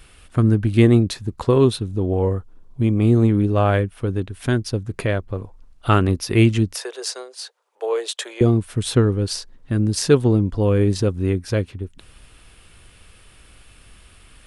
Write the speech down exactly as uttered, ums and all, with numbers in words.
From the beginning to the close of the war, we mainly relied for the defense of the capital on its aged citizens, boys too young for service, and the civil employees of the executive.